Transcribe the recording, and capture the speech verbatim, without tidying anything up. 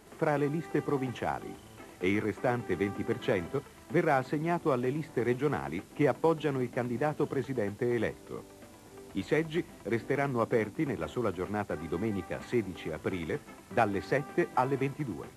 fra le liste provinciali e il restante venti per cento verrà assegnato alle liste regionali che appoggiano il candidato presidente eletto. I seggi resteranno aperti nella sola giornata di domenica sedici aprile dalle sette alle ventidue.